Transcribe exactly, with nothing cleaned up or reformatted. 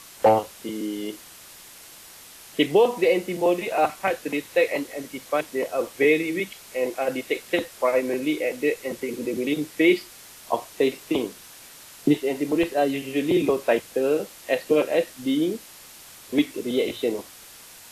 See, see, both the antibodies are hard to detect and identify. They are very weak and are detected primarily at the anticoagulation phase of testing. These antibodies are usually low titer as well as being weak reaction.